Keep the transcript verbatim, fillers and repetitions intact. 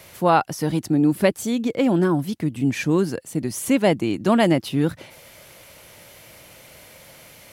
Parfois, ce rythme nous fatigue et on a envie que d'une chose, c'est de s'évader dans la nature.